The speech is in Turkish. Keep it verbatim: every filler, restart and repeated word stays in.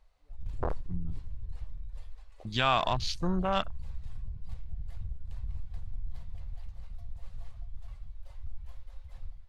Ya aslında